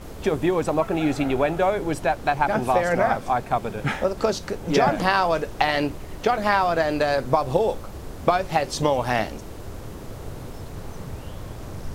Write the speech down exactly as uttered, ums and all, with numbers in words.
To viewers, I'm not going to use innuendo. It was that that happened no, last fair night. Enough. I covered it. Well, of course, John yeah. Howard and John Howard and uh, Bob Hawke both had small hands.